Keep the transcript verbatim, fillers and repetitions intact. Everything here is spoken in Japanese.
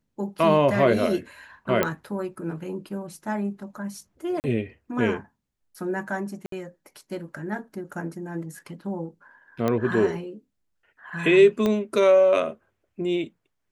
を聞いああ、たはいはり、い。あ、はい。まあ、トーイックの勉強をしたりとかして、ええ、ええ。まあ、そんな感じでやってきてるかなっていう感じなんですけど、なるほど。はい、は英い。文科に